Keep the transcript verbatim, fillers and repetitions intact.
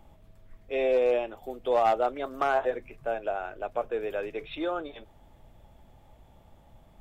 eh, junto a Damián Mahler, que está en la, la parte de la dirección, y